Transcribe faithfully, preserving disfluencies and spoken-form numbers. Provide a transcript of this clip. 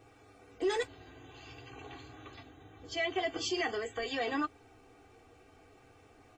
Non è... C'è anche la piscina dove sto io e non ho...